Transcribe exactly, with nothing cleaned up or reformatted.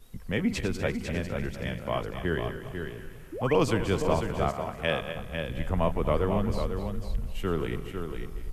Maybe just I can't understand Father, period. period. Well, those are just off the top of my head. Did you come up with other ones? Surely, surely.